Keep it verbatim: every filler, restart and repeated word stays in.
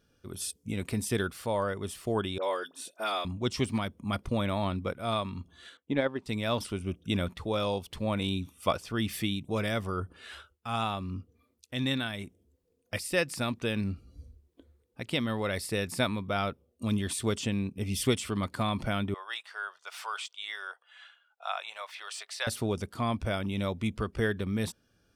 it was, you know, considered far. It was forty yards, um, which was my, my point on. But, um, you know, everything else was, you know, twelve, twenty, three feet, whatever. Um, and then I, I said something, I can't remember what I said, something about when you're switching, if you switch from a compound to a recurve the first year, uh, you know, if you're successful with a compound, you know, be prepared to miss